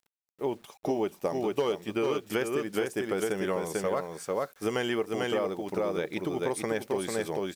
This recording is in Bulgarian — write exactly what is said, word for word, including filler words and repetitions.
от клубовете там, клубовете да дойдат и да дадат двеста или двеста и петдесет милиона за Салах. За мен Ливърпул трябва да го продаде. И тук въпросът не е в този сезон.